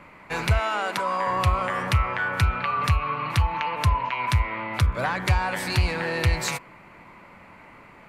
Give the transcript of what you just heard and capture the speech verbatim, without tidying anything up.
In the door, but I got a feeling.